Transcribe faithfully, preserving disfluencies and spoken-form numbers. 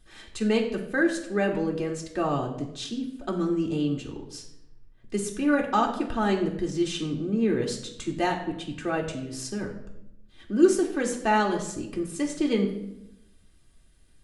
to make the first rebel against God the chief among the angels, the spirit occupying the position nearest to that which he tried to usurp. Lucifer's fallacy consisted in